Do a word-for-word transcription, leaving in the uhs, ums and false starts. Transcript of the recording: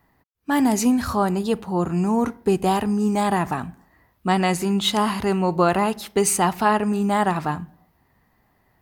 من از این خانه پرنور به در می نروم. من از این شهر مبارک به سفر می نروم.